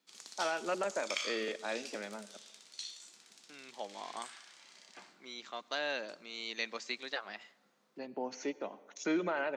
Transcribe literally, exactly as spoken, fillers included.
แล้วนอกจากแบบเอไอเล่นเกมอะไรบ้างครับอืมผมอ๋อมีเคาน์เตอร์มีเรนโบว์ซิกรู้จักไหมเรนโบว์ซิกเหรอซื้อมานะ